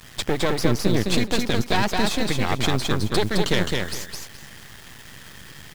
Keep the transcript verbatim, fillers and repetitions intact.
to pick up some your cheapest and fastest shipping options from different carriers.